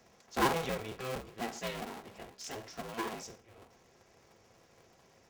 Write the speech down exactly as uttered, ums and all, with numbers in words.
So here we go, let's say uh, we can centralize it, you know.